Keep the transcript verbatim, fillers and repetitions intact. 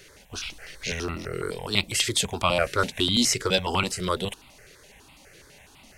Je, je, il suffit de se comparer à plein de pays, c'est quand même relativement d'autres.